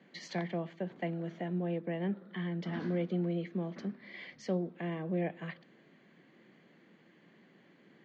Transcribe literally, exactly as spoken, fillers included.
To start off the thing with um, Moya Brennan and uh, Meridian Weenie from Malton. So uh, we're active